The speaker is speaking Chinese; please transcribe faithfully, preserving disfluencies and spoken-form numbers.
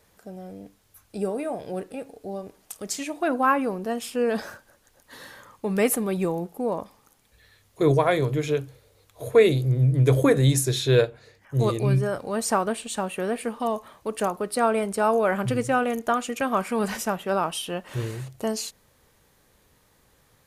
可能游泳，我因为我我其实会蛙泳，但是我没怎么游过。会蛙泳就是会，你你的会的意思是我我你的我小的时小学的时候，我找过教练教我，然后这个教练当时正好是我的小学老师，嗯但是